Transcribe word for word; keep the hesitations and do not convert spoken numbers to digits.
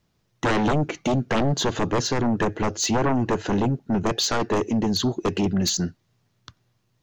Der Link dient dann zur Verbesserung der Platzierung der verlinkten Webseite in den Suchergebnissen.